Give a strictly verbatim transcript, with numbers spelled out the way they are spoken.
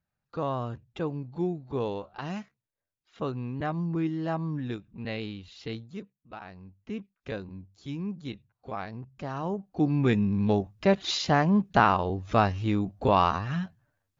Co trong Google Ads. Phần năm mươi lăm lượt này sẽ giúp bạn tiếp cận chiến dịch quảng cáo của mình một cách sáng tạo và hiệu quả.